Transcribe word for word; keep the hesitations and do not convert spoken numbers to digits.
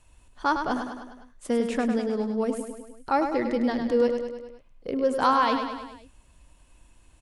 "Papa," said a trembling little voice, "Arthur did not do it. It was I."